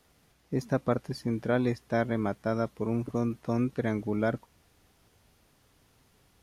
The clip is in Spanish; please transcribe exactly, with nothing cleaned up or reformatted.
Esta parte central está rematada por un frontón triangular con bóveda.